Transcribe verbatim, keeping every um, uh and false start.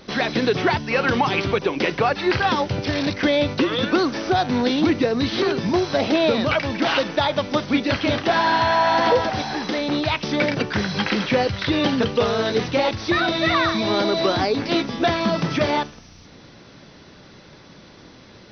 Trapped in the trap, the other mice, but don't get caught yourself. Turn the crank, use the boost. Suddenly, we're down the chute. Move the hand, the marble drop, the diver flip. We just can't stop. This is zany action, a crazy contraption. The fun is catching. You wanna bite? It's Mousetrap.